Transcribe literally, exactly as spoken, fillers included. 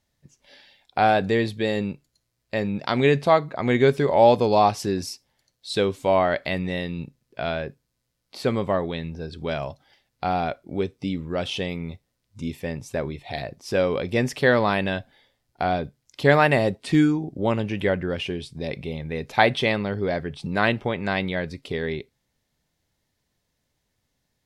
Uh, there's been, and I'm going to talk, I'm going to go through all the losses so far, and then uh, some of our wins as well, uh, with the rushing defense that we've had. So against Carolina, uh, Carolina had two hundred-yard rushers that game. They had Ty Chandler, who averaged nine point nine yards a carry.